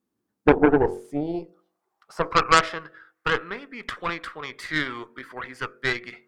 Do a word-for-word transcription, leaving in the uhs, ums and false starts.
that we're going to see some progression, but it may be twenty twenty-two before he's a big